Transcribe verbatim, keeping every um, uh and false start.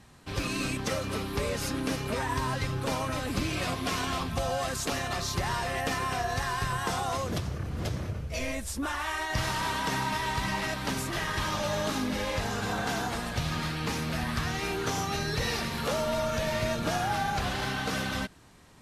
It's my life, it's now or never. I ain't gonna live forever.